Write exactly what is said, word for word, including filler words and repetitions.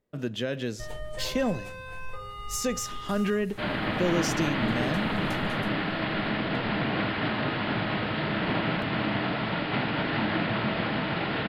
of the judges killing six hundred Philistine men.